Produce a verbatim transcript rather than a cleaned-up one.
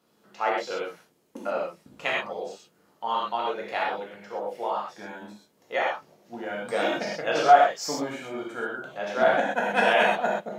types of, of chemicals on onto the cattle to control flocks. Guns. Yeah. We got guns. That's right. Solution to the trigger. That's right. Exactly.